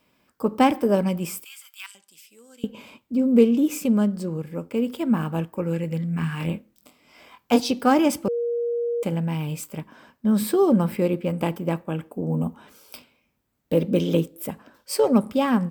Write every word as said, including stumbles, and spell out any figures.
coperta da una distesa di alti fiori di un bellissimo azzurro che richiamava il colore del mare. È cicoria sposata, la maestra, non sono fiori piantati da qualcuno per bellezza, sono piante